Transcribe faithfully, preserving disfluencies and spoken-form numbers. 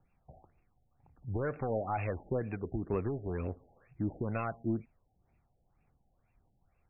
Wherefore I have said to the people of Israel, you shall not eat